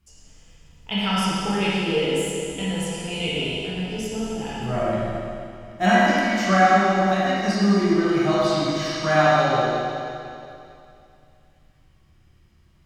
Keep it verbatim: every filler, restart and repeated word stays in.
and how supportive he is in this community. And I just love that. Right. And I think you travel, I think this movie really helps you travel